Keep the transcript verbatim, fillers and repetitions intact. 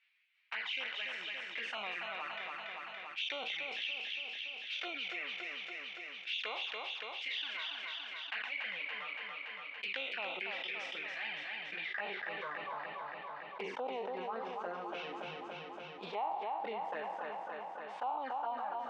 А черт возьми, ты сама виновата. Что? Что? Что не делаешь? Что? Что? Что? Тишина. Ответа не было. И только обрывки воспоминаний мелькали в голове. История занимается целую жизнь. Я, я принцесса. Самая-самая